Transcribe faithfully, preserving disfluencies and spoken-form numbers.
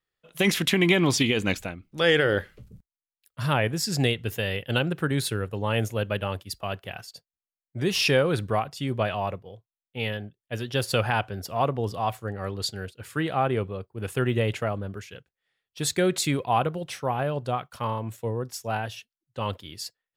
Thanks for tuning in. We'll see you guys next time. Later. Hi, this is Nate Bethea, and I'm the producer of the Lions Led by Donkeys podcast. This show is brought to you by Audible, and as it just so happens, Audible is offering our listeners a free audiobook with a thirty-day trial membership. Just go to audibletrial.com forward slash donkeys